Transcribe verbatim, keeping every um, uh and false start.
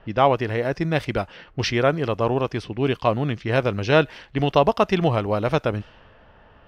بدعوة الهيئات الناخبة، مشيرا إلى ضرورة صدور قانون في هذا المجال لمطابقة المهل، ولفت من